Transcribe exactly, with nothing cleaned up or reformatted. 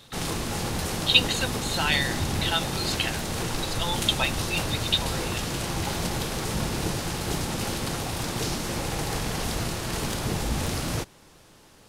Kingsham's sire, Kambuska, was owned by Queen Victoria.